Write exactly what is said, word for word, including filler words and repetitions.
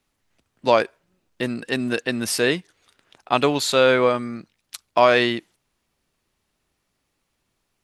like in in the in the sea, and also um I